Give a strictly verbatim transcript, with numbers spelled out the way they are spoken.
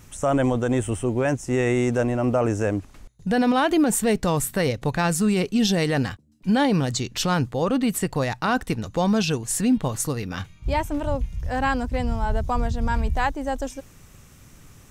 stanemo da nisu subvencije i da ni nam dali zemlju. Da na mladima svet ostaje pokazuje i Željana, najmlađi član porodice koja aktivno pomaže u svim poslovima. Ja sam vrlo rano krenula da pomažem mami i tati zato što